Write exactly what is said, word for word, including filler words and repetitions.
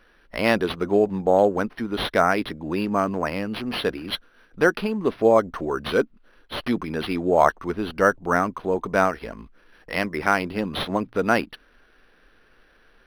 And as the golden ball went through the sky to gleam on lands and cities, there came the frog towards it, stooping as he walked with his dark brown cloak about him, and behind him slunk the knight.